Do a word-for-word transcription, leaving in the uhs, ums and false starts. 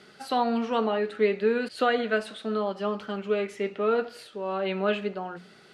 Soit on joue à Mario tous les deux, soit il va sur son ordi en train de jouer avec ses potes, soit et moi je vais dans le